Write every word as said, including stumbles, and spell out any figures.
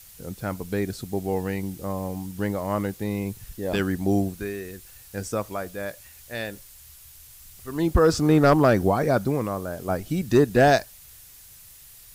in Tampa Bay, the Super Bowl ring, um, Ring of Honor thing. Yeah. They removed it and stuff like that. And for me personally, I'm like, why y'all doing all that? Like, he did that